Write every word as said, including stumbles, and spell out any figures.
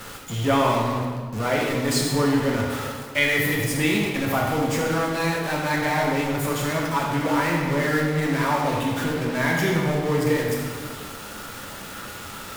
young, right? And this is where you're gonna, and if it's me, and if I pull the trigger on that on that guy late in the first round, I do I am wearing him out like you couldn't imagine. Homeboy's getting